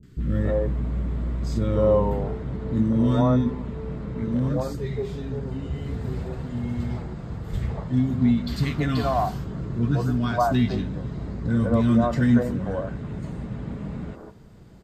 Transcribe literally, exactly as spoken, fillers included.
Right. So, so in one, in one station, we will be taking off. Well, this well, is the last station. station. It'll, It'll be on the train floor.